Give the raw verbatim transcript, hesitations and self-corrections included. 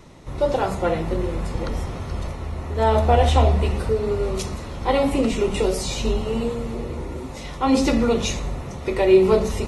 Tot transparentă, bineînțeles. Dar pare așa un pic... Are un finish lucios și am niște blugi pe care îi văd